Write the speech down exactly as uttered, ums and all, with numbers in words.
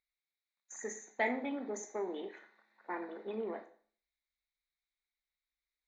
suspending disbelief from the Inuits.